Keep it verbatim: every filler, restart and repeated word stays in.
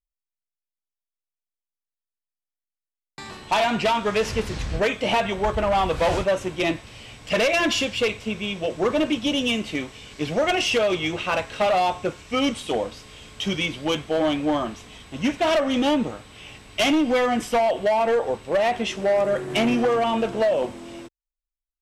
Hi, I'm John Graviscus. It's great to have you working around the boat with us again. Today on Shipshape T V, what we're going to be getting into is we're going to show you how to cut off the food source to these wood-boring worms. Now, you've got to remember, anywhere in salt water or brackish water, anywhere on the globe,